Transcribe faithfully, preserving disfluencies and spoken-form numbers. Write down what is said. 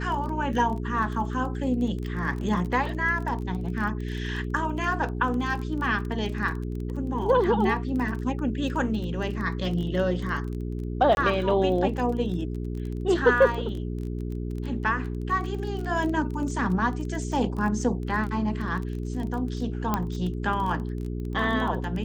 เขารวยเราพาเขาเข้าคลินิกค่ะ อยากได้หน้าแบบไหนนะคะ เอาหน้าแบบเอาหน้าพี่มาร์คไปเลยค่ะ คุณหมอทำหน้าพี่มาร์คให้คุณพี่คนนี้ด้วยค่ะ อย่างงี้เลยค่ะ พเปิดาเมเขานู บินไปเกาหลี ใช่ เห็นเปล่า การที่มีเงินน่ะคุณสามารถที่จะเสกความสุขได้นะคะ ฉะนั้นต้องคิดก่อน คิดก่อน อ้าคุณหมอว จะไม่